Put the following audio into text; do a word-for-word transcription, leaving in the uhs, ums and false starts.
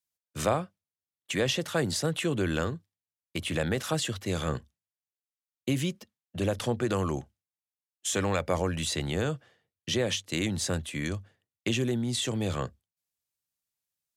Va, tu achèteras une ceinture de lin et tu la mettras sur tes reins. Évite de la tremper dans l'eau. Selon la parole du Seigneur, j'ai acheté une ceinture et je l'ai mise sur mes reins.